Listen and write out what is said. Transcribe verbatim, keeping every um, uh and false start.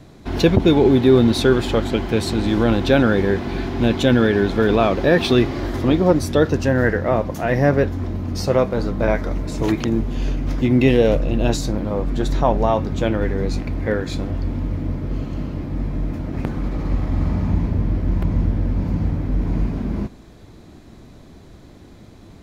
Typically what we do in the service trucks like this is you run a generator, and that generator is very loud. Actually, let me go ahead and start the generator up. I have it set up as a backup, so we can you can get a, an estimate of just how loud the generator is in comparison.